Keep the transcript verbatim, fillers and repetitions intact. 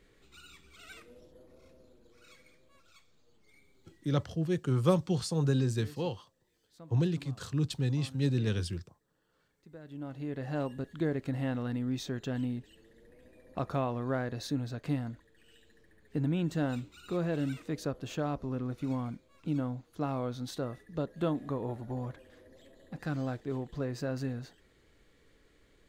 il a prouvé que vingt pour cent ديال les efforts هما اللي كيدخلوا ثمانين بالمية ديال les résultats. Too bad you're not here to help, but Gerda can handle any research I need. I'll call or write as soon as I can. In the meantime, go ahead and fix up the shop a little if you want. You know, flowers and stuff, but don't go overboard. I kind of like the old place as is.